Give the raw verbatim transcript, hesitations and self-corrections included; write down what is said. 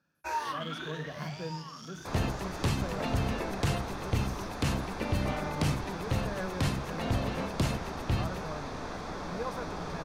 That is going to happen. This is going to